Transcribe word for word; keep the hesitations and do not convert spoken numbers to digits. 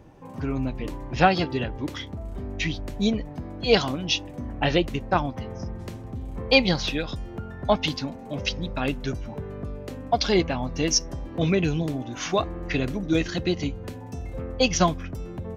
que l'on appelle variable de la boucle, puis in et range avec des parenthèses. Et bien sûr, en Python, on finit par les deux points. Entre les parenthèses, on met le nombre de fois que la boucle doit être répétée. Exemple,